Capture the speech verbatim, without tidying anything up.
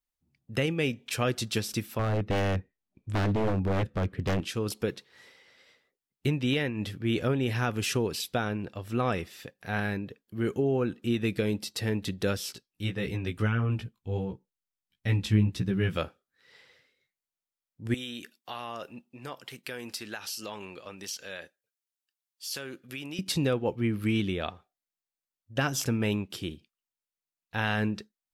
they may try to justify their value and worth by credentials, but in the end, we only have a short span of life, and we're all either going to turn to dust either in the ground or enter into the river. We are not going to last long on this earth. So we need to know what we really are. That's the main key. And